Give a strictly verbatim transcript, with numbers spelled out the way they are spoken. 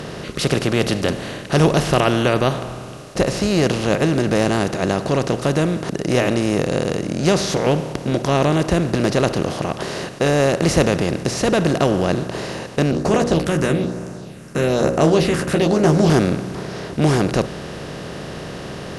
بشكل كبير جدا. هل هو أثر على اللعبة؟ تأثير علم البيانات على كرة القدم يعني يصعب مقارنة بالمجالات الأخرى لسببين. السبب الأول أن كرة القدم أول شيء خلينا نقول أنه مهم مهم